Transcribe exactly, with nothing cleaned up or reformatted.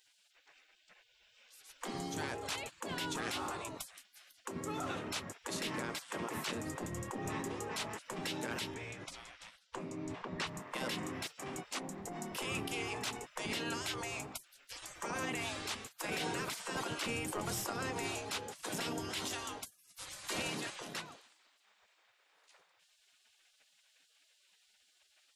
Trap, trap money. This shit got me in my fist. Gotta be. Yeah. Kiki, do you love me? Riding, say you never ever leave from beside me. Cause I want you, need you.